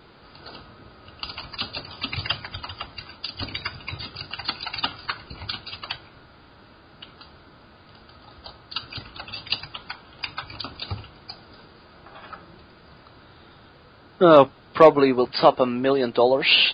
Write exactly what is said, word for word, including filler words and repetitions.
Uh, probably will top a million dollars.